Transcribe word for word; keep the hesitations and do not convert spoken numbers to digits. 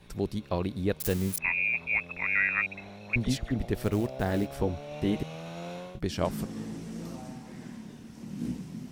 wo die Alliierten nicht. Zum Beispiel bei der Verurteilung vom D D beschaffen.